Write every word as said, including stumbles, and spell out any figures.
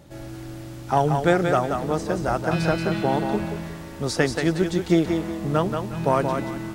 Há um perdão que você dá até um certo ponto, no sentido de que não pode